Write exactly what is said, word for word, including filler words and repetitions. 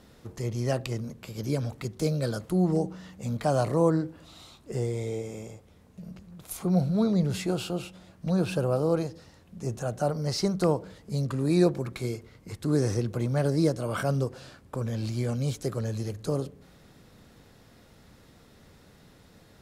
La integridad que, que queríamos que tenga la tuvo en cada rol. Eh, fuimos muy minuciosos, muy observadores de tratar. Me siento incluido porque estuve desde el primer día trabajando con el guionista y con el director.